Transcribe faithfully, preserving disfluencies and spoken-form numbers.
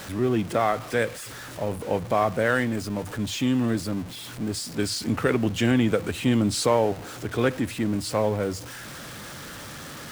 really dark depth of, of barbarianism, of consumerism, and this, this incredible journey that the human soul, the collective human soul has